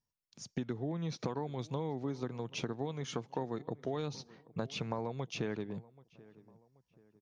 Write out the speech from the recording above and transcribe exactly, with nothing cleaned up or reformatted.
З-під гуні старому знову визирнув червоний шовковий опояс на чималому череві.